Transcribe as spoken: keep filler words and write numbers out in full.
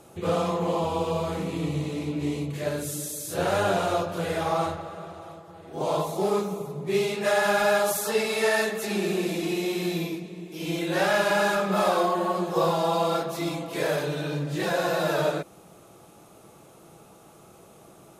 براهينك الساطعة وخذ بناصيتي إلى مرضاتك الجامعة.